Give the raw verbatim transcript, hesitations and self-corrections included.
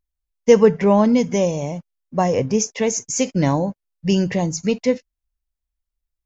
They were drawn there by a distress signal being transmitted